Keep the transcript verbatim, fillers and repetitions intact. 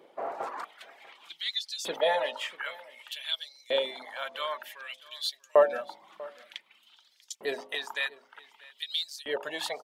The biggest disadvantage to having a, a dog for a producing partner is, is that it means that you're producing